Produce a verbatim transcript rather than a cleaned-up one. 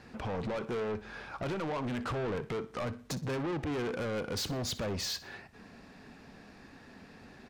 pod, like the, I don't know what I'm going to call it, but I, there will be a, a, a small space